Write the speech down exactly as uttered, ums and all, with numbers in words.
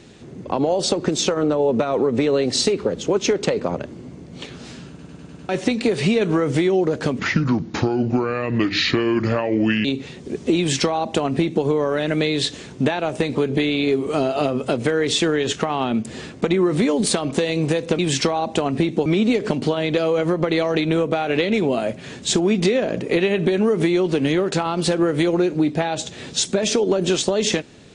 I'm also concerned, though, about revealing secrets. What's your take on it? I think if he had revealed a computer program that showed how we eavesdropped on people who are enemies, that I think would be a, a, a very serious crime. But he revealed something that the eavesdropped on people. Media complained, oh, everybody already knew about it anyway. So we did. It had been revealed. The New York Times had revealed it. We passed special legislation.